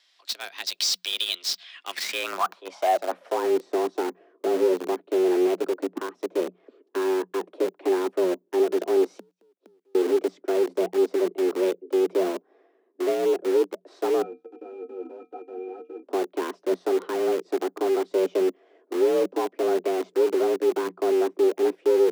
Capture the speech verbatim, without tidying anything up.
talks about his experience of seeing what he says of a flying saucer while he was working in a medical capacity uh, at Cape Canaveral, and it was on C T V. He describes the incident in great detail. Then read some of the podcast. There's some highlights of our conversation. Really popular guest. Reid will be back on with me in a few weeks.